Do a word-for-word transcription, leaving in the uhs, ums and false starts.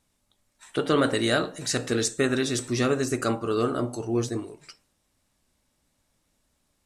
Tot el material, excepte les pedres es pujava des de Camprodon amb corrues de muls.